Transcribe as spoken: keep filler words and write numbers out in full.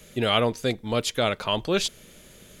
you know, I don't think much got accomplished.